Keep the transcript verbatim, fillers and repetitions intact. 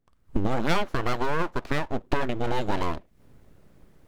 Morreu, foi agora porque o Tony Bolova lá.